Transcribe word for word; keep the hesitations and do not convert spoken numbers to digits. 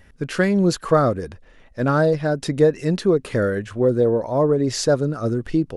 The train was crowded, and I had to get into a carriage where there were already seven other people.